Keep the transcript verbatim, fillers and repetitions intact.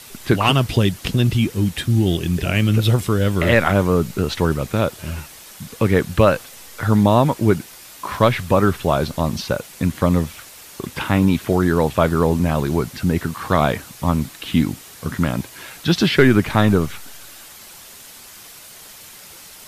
To Lana cl- played Plenty O'Toole in Diamonds Are Forever. And I have a, a story about that. Yeah. Okay, but her mom would crush butterflies on set in front of tiny four-year-old, five-year-old Natalie Wood to make her cry on cue or command. Just to show you the kind of